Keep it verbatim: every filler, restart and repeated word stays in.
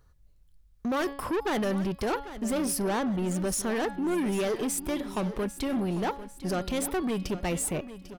মই খুব আনন্দিত যে যোৱা বিছ বছৰত মোৰ ৰিয়েল ইষ্টেট সম্পত্তিৰ মূল্য যথেষ্ট বৃদ্ধি পাইছে।